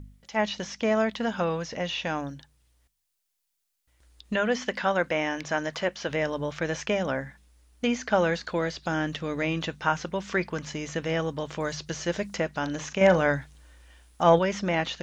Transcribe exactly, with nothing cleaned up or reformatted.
Attach the scaler to the hose as shown. Notice the color bands on the tips available for the scaler. These colors correspond to a range of possible frequencies available for a specific tip on the scaler. Always match the